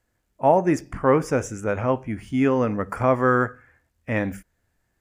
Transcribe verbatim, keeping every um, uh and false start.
all these processes that help you heal and recover and